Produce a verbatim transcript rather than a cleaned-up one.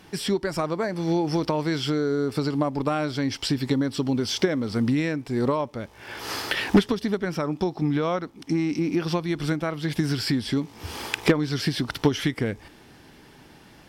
Se eu pensava, bem, vou, vou talvez fazer uma abordagem especificamente sobre um desses temas, ambiente, Europa, mas depois estive a pensar um pouco melhor e, e, e resolvi apresentar-vos este exercício, que é um exercício que depois fica